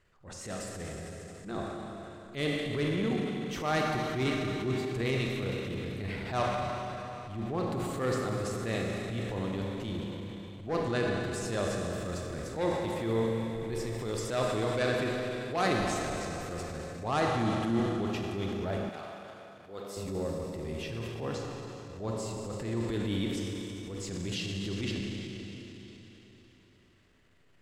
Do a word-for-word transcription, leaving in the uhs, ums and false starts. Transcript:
or sales training. No. And when you try to create a good training for a team and help, you want to first understand people on your team, what led them to sales in the first place. Or if you're listening for yourself, for your benefit, why are you sales in the first place? Why do you do what you're doing right now? What's your motivation, of course? What's, what are your beliefs? What's your mission, your vision?